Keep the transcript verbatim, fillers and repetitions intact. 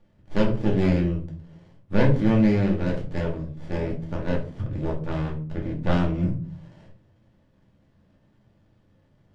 sensitive, regionally that demonstrate perhaps what are to be done